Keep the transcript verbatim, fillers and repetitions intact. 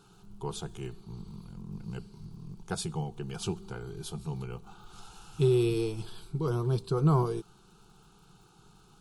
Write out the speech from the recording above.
cosa que me, casi como que me asusta esos números. Eh, bueno, Ernesto, no...